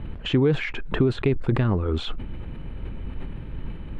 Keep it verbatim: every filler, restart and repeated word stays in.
She wished to escape the gallows.